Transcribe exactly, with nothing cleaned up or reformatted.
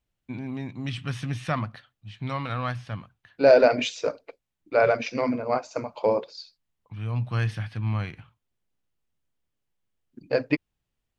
م- مش بس مش سمكة، مش من نوع من أنواع السمك. لا لا مش سمك. لا لا مش نوع من انواع السمك خالص. بيعوم كويس تحت المية. اديك